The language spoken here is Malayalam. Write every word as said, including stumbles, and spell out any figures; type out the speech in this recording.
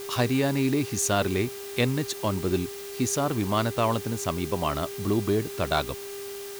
ഹരിയാനയിലെ ഹിസാറിലെ എൻ എച്ച് ഒൻപതിൽ ഹിസാർ വിമാനത്താവളത്തിന് സമീപമാണ് ബ്ലൂ ബേർഡ് തടാകം.